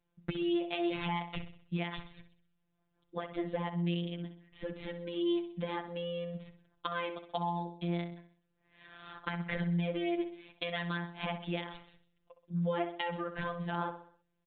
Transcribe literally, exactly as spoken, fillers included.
Be a heck yes. What does that mean? So to me, that means I'm all in. I'm committed and I'm a heck yes. Whatever comes up,